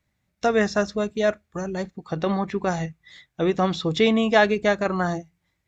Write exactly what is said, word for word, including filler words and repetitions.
तब एहसास हुआ कि यार पूरा लाइफ तो ख़त्म हो चुका है, अभी तो हम सोचे ही नहीं कि आगे क्या करना है।